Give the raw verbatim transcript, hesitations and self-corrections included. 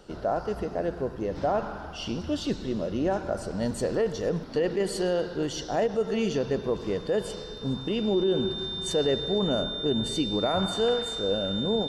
Fiecare proprietar și inclusiv primăria, ca să ne înțelegem, trebuie să își aibă grijă de proprietăți, în primul rând să le pună în siguranță, să nu